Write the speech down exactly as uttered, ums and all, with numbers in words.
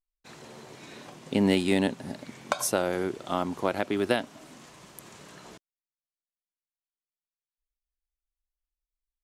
in their unit, so I'm quite happy with that.